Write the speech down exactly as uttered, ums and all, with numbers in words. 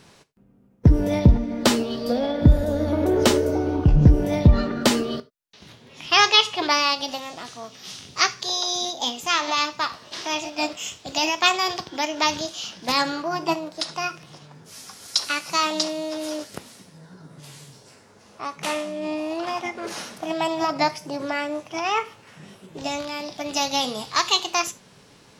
Halo guys, kembali lagi dengan aku Aki. Eh salah Pak Presiden Negara Pandan untuk berbagi bambu, dan kita akan akan bermain Roblox di Minecraft dengan penjaganya. Oke, kita